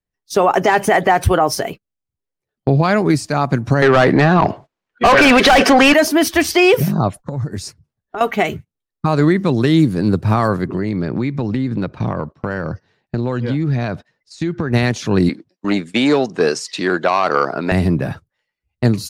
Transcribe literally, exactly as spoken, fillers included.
So that's that's what I'll say. Well, why don't we stop and pray right now? Okay, would you like to lead us, Mister Steve? Yeah, of course. Okay. Father, we believe in the power of agreement. We believe in the power of prayer. And Lord, yeah. you have supernaturally revealed this to your daughter, Amanda. And